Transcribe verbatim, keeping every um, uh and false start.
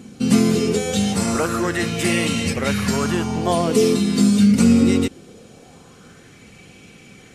Проходит день, проходит ночь.